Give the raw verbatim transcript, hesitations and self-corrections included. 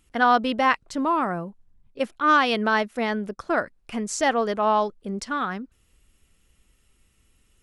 and I'll be back tomorrow, if I and my friend the clerk can settle it all in time."